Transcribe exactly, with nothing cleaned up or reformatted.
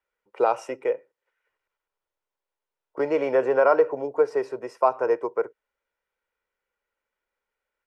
classiche. Quindi in linea generale comunque sei soddisfatta del tuo percorso?